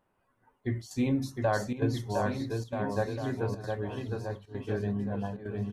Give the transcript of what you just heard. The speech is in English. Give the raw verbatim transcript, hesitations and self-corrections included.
It seems that this was exactly the situation during the nineteen